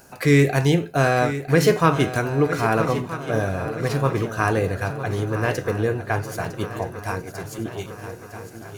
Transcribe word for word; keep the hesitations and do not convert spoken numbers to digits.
คืออันนี้เอ่อไม่ใช่ความผิดทั้งลูกค้าแล้วก็เอ่อไม่ใช่ความผิดลูกค้าเลยนะครับอันนี้มันน่าจะเป็นเรื่องการสื่อสารผิดของทางเอเจนซี่เอง